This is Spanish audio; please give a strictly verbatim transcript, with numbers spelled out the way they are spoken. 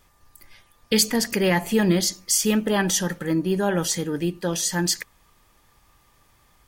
Estas creaciones siempre han sorprendido a los eruditos sánscritos.